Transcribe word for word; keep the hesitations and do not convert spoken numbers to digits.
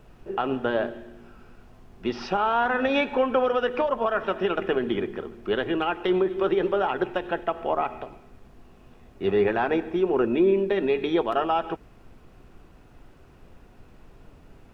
அந்த விசாரணையை கொண்டு வருவதற்கு ஒரு போராட்டத்தை நடத்த வேண்டியிருக்கிறது. பிறகு நாட்டை மீட்பது என்பது அடுத்த கட்ட போராட்டம். இவைகள் அனைத்தையும் ஒரு நீண்ட நெடிய வரலாற்று